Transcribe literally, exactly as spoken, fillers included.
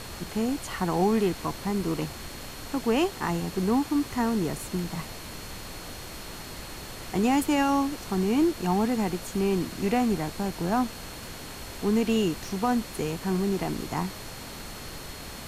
한테 잘 어울릴 법한 노래, 혁오의 I have no hometown 이었습니다. 안녕하세요. 저는 영어를 가르치는 유란이라고 하고요. 오늘이 두 번째 방문이랍니다.